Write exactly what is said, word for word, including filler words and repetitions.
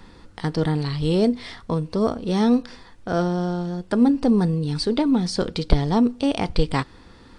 aturan lain untuk yang eh, teman-teman yang sudah masuk di dalam E R D K.